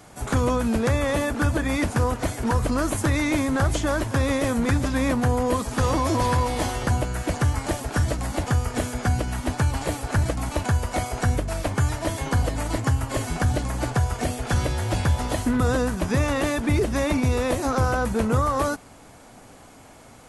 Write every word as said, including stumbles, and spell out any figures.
كل ببريتو مخلصين افشتهم يظلموا مذبي ذي ابنو